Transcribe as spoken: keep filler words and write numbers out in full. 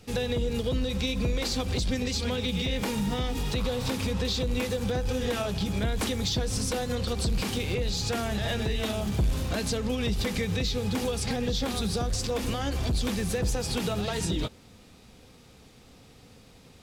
Deine Hinrunde gegen mich hab ich mir nicht mal gegeben, ha? Digga, ich ficke dich in jedem Battle, ja. Gib mir als Gimmick scheiße sein und trotzdem kicke ich dein Ende, ja. Alter Rule, ich ficke dich und du hast keine Chance. Du sagst laut nein und zu dir selbst hast du dann leise.